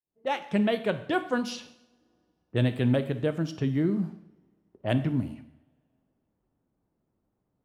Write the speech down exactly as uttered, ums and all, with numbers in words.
that can make a difference, then it can make a difference to you and to me.